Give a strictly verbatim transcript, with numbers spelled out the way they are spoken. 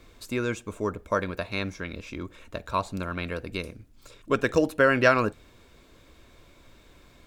Steelers before departing with a hamstring issue that cost him the remainder of the game. With the Colts bearing down on the